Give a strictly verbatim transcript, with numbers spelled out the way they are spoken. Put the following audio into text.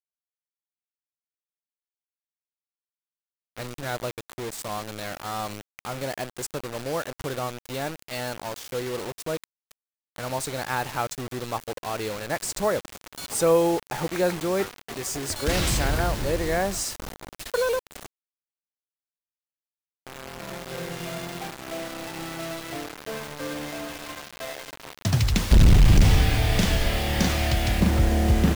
And you can add like a cool song in there. Um, I'm going to edit this clip a little more and put it on the end, and I'll show you what it looks like. And I'm also going to add how to do the muffled audio in the next tutorial. So, I hope you guys enjoyed. This is Graham signing out. Later, guys.